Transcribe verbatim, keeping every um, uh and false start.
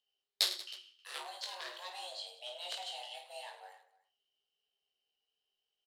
Ahabw'eki abantu abaingi baine ebishokye birikwiragura.